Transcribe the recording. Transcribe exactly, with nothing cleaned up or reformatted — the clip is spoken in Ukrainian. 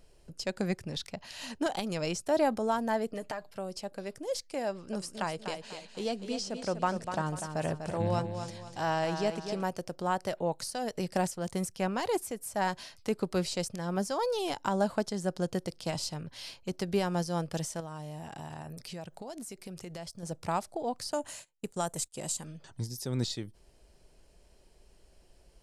чекові книжки. Ну, anyway, історія була навіть не так про чекові книжки, ну, в Stripe, як більше про банк-трансфери, про, е, є такий метод оплати оксо, якраз в Латинській Америці, це ти купив щось на Амазоні, але хочеш заплатити кешем, і тобі Амазон пересилає е, кю ар-код, з яким ти йдеш на заправку оксо і платиш кешем. Мені здається, вони ще